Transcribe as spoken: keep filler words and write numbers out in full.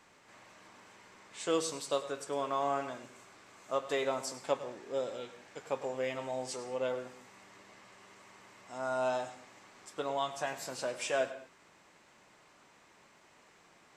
show some stuff that's going on and update on some couple uh, a couple of animals or whatever. Uh, it's been a long time since I've shot